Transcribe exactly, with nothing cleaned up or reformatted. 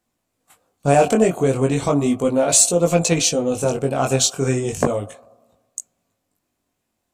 Mae arbenigwyr wedi honni bod yna ystod o fanteision o dderbyn addysg ddwyieithog.